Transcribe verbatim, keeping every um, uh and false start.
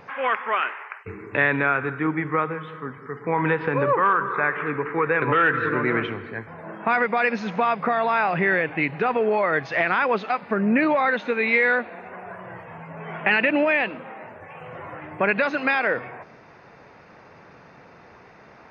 Forefront. And uh, the Doobie Brothers for performing this, and Woo. the Byrds actually before them. The Byrds were the originals, yeah. Hi, everybody. This is Bob Carlisle here at the Dove Awards, and I was up for New Artist of the Year, and I didn't win. But it doesn't matter.